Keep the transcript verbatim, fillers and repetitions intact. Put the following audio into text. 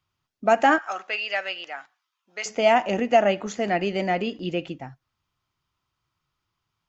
Bata aurpegira begira, bestea herritarra ikusten ari denari irekita.